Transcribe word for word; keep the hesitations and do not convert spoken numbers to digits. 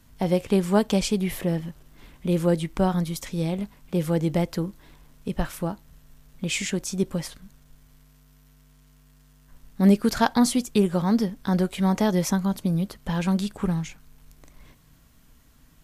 avec les voies cachées du fleuve, les voies du port industriel, les voies des bateaux, et parfois les chuchotis des poissons. On écoutera ensuite Île Grande, un documentaire de cinquante minutes par Jean-Guy Coulanges.